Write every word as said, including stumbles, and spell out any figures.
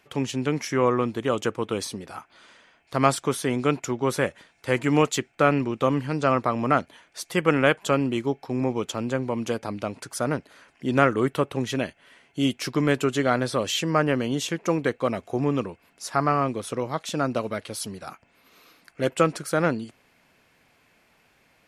통신 등 주요 언론들이 어제 보도했습니다. 다마스쿠스 인근 두 곳의 대규모 집단 무덤 현장을 방문한 스티븐 랩 전 미국 국무부 전쟁범죄 담당 특사는 이날 로이터 통신에 이 죽음의 조직 안에서 십만여 명이 실종됐거나 고문으로 사망한 것으로 확신한다고 밝혔습니다. 랩 전 특사는